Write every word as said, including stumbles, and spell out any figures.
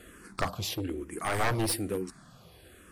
kakvi su ljudi. A ja mislim da